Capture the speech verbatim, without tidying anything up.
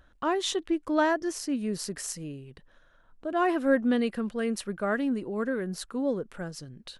I should be glad to see you succeed, but I have heard many complaints regarding the order in school at present.